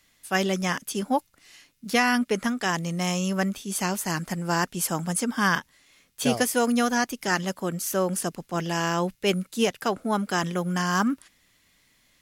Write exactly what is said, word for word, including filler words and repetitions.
ไฟระยะที่หกอย่างเป็นทางการในวันที่ยี่สิบสามธันวาคมปีสองพันสิบห้าที่กระทรวงโยธาธิการและขนส่งสปป.ลาวเป็นเกียรติเข้าร่วมการลงนาม